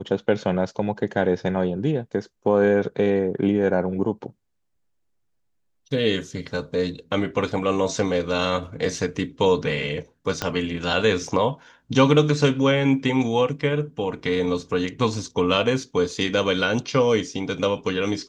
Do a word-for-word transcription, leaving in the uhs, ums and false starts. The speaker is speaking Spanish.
muchas personas como que carecen hoy en día, que es poder eh, liderar un grupo. Sí, fíjate, a mí por ejemplo no se me da ese tipo de pues habilidades, ¿no? Yo creo que soy buen team worker porque en los proyectos escolares pues sí daba el ancho y sí intentaba apoyar a mis